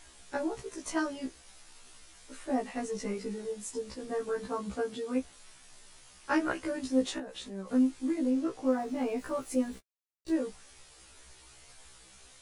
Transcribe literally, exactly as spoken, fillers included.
I wanted to tell you—" Fred hesitated an instant and then went on plungingly. "I might go into the church now, and really, look where I may, I can't see anything to do."